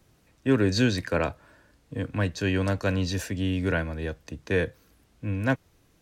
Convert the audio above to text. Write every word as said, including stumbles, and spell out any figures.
夜じゅうじから、まあ、一応夜中にじ過ぎぐらいまでやっていて、うん、なんか